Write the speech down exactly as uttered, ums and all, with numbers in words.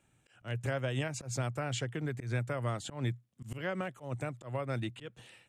un travaillant, ça s'entend à chacune de tes interventions. On est vraiment content de t'avoir dans l'équipe.